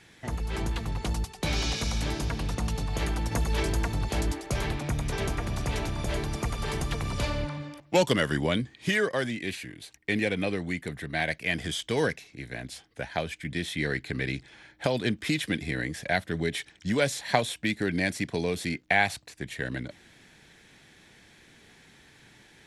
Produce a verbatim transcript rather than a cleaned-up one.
Welcome, everyone. Here are the issues. In yet another week of dramatic and historic events, the House Judiciary Committee held impeachment hearings, after which U S House Speaker Nancy Pelosi asked the chairman